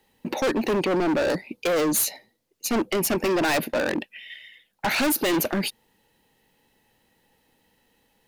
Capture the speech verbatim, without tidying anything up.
important thing to remember is, some, and something that I've learned, our husbands are